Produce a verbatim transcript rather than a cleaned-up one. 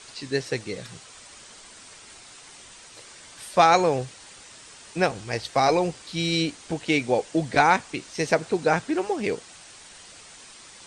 dessa guerra. Falam... Não, mas falam que... Porque igual, o Garp... Você sabe que o Garp não morreu.